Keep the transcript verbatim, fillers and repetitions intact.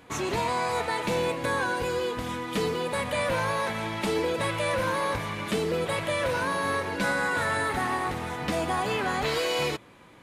知れば一人君だけを君だけを君だけをまだ願いはいい